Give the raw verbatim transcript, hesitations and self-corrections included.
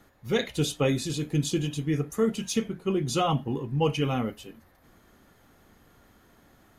Vector spaces are considered to be the prototypical example of modularity.